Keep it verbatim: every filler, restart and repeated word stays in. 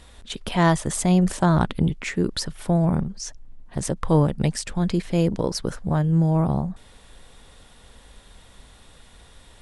She casts the same thought into troops of forms, as a poet makes twenty fables with one moral.